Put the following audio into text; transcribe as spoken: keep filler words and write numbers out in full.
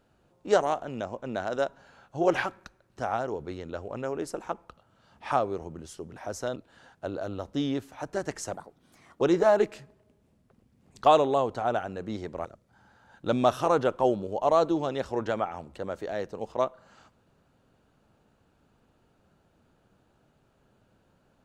يرى أنه أن هذا هو الحق، تعال وبين له أنه ليس الحق، حاوره بالأسلوب الحسن اللطيف حتى تكسبه. ولذلك قال الله تعالى عن نبيه إبراهيم لما خرج قومه أرادوه أن يخرج معهم كما في آية أخرى